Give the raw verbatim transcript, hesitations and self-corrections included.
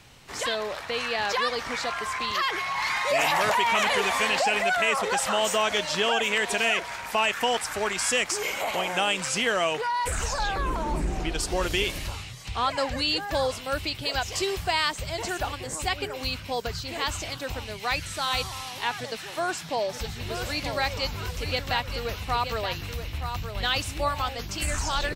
So they uh, really push up the speed. And Murphy coming through the finish, setting the pace with the small dog agility here today. Five faults, forty-six point nine zero. Be the score to beat. On the weave pulls, Murphy came up too fast, entered on the second weave pull, but she has to enter from the right side after the first pull, so she was redirected to get back through it properly. Nice form on the teeter-totter.